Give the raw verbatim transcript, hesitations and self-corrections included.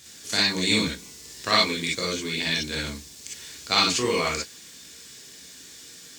family unit, probably because we had uh, gone through a lot of it.